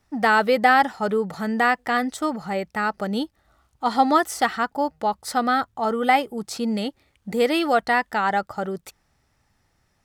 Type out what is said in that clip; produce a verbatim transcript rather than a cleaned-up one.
दावेदारहरूभन्दा कान्छो भए तापनि, अहमद शाहको पक्षमा अरूलाई उछिन्ने धेरैवटा कारकहरू थिए।